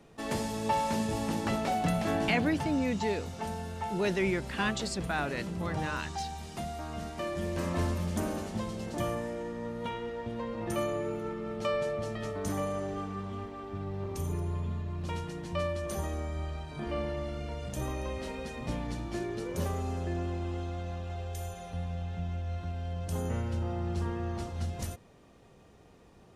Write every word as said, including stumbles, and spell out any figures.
Everything you do, whether you're conscious about it or not,